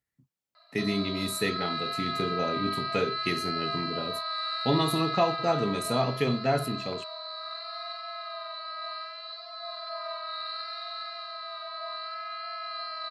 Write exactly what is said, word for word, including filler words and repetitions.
Dediğin gibi Instagram'da, Twitter'da, YouTube'da gezinirdim biraz. Ondan sonra kalkardım mesela, atıyorum dersimi çalış.